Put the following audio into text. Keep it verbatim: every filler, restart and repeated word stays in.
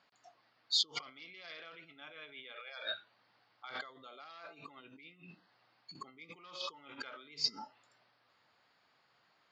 Su familia era originaria de Villarreal, acaudalada y con, el vin- y con vínculos con el carlismo.